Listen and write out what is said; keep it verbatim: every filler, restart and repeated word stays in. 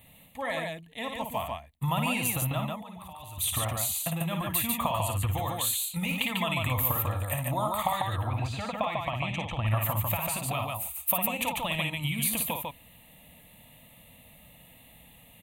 Bread Amplified. Money is the number one cause of stress and the number two cause of divorce. Make your money go further and work harder with a certified financial planner from Facet Wealth. Financial planning used to focus